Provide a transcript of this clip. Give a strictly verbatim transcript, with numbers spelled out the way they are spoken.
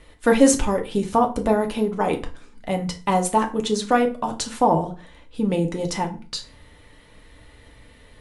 For his part, he thought the barricade ripe, and as that which is ripe ought to fall, he made the attempt.